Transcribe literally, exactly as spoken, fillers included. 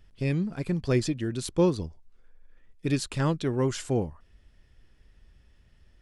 Him I can place at your disposal. It is Count de Rochefort.